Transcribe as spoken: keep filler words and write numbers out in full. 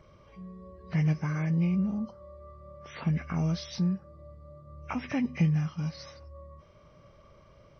deine Wahrnehmung von außen auf dein Inneres.